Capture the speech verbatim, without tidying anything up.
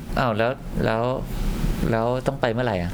อ้าวแล้วแล้วแล้วต้องไปเมื่อไหร่อ่ะ